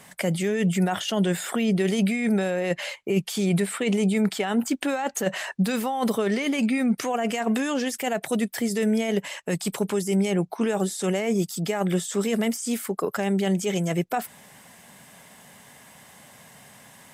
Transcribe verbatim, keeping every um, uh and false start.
Cadieux, du marchand de fruits et de légumes euh, et qui de fruits et de légumes qui a un petit peu hâte de vendre les légumes pour la garbure, jusqu'à la productrice de miel euh, qui propose des miels aux couleurs du soleil et qui garde le sourire, même s'il faut quand même bien le dire, il n'y avait pas